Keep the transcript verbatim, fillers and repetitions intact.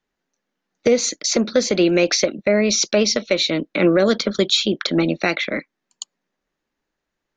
This simplicity makes it very space efficient and relatively cheap to manufacture.